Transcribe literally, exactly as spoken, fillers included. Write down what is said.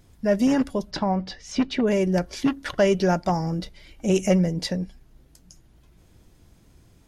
La ville importante située le plus près de la bande est Edmonton.